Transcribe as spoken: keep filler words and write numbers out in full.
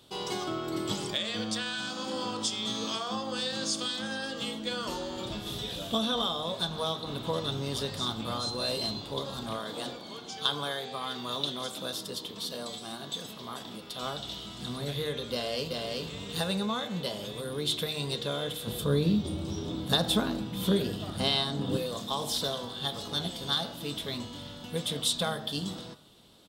Every time I want you, always find you gone. Well, hello, and welcome to Portland Music on Broadway in Portland, Oregon. I'm Larry Barnwell, the Northwest District Sales Manager for Martin Guitar, and we're here today, day, having a Martin Day. We're restringing guitars for free. That's right, free. And we'll also have a clinic tonight featuring Richard Starkey,